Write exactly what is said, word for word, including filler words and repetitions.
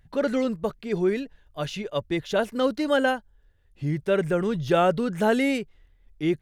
करजुळून पक्की होईल अशी अपेक्षाच नव्हती मला. ही तर जणू जादूच झाली! एक